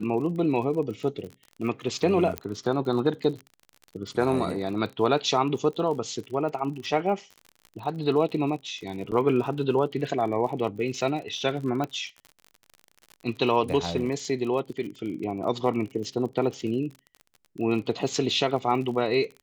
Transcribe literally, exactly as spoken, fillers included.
مولود بالموهبة بالفطرة. انما كريستيانو لا، مم. كريستيانو كان غير كده. كريستيانو ما حقيقة. يعني ما اتولدش عنده فطرة، بس اتولد عنده شغف لحد دلوقتي ما ماتش. يعني الراجل لحد دلوقتي داخل على واحد وأربعين سنة، الشغف ما ماتش. انت لو ده هتبص حقيقة. لميسي دلوقتي في, ال- في ال- يعني اصغر من كريستيانو بثلاث سنين، وانت تحس ان الشغف عنده بقى ايه،